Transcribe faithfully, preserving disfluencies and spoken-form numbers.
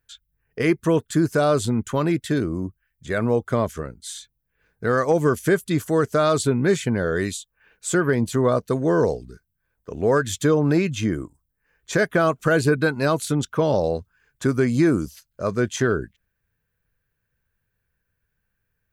April two thousand twenty-two General Conference. There are over fifty-four thousand missionaries serving throughout the world. The Lord still needs you. Check out President Nelson's call to the youth of the church.